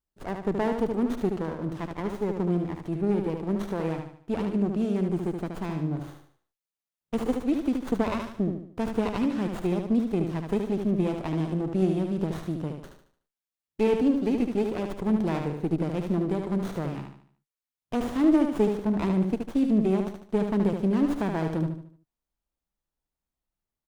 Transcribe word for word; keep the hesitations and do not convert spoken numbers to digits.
Das bedeutet Grundstücke und hat Auswirkungen auf die Höhe der Grundsteuer, die ein Immobilienbesitzer zahlen muss. Es ist wichtig zu beachten, dass der Einheitswert nicht den tatsächlichen Wert einer Immobilie widerspiegelt. Er dient lediglich als Grundlage für die Berechnung der Grundsteuer. Es handelt sich um einen fiktiven Wert, der von der Finanzverwaltung